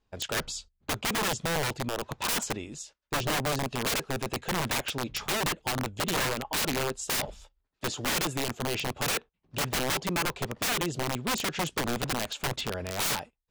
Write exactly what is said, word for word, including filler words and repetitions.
and scripts. But given its no multimodal capacities, there's no reason theoretically that they couldn't have actually trained it on the video and audio itself. This would, as the information put it, give the multimodal capabilities many researchers believe are the next frontier in A I.